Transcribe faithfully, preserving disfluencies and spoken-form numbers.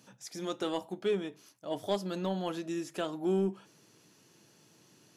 Excuse-moi de t'avoir coupé, mais en France, maintenant, manger des escargots...